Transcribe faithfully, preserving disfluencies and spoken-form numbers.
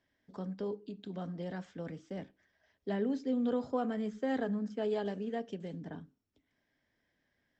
canto y tu bandera florecer. La luz de un rojo amanecer anuncia ya la vida que vendrá.